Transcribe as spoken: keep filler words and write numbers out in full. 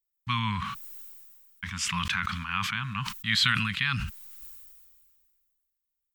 Ooh. I can slow attack with my offhand, no? You certainly can.